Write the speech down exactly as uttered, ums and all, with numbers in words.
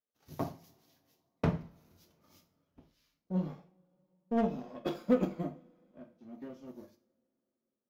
Oh. Oh. Eh, cuma quiero solo con esto.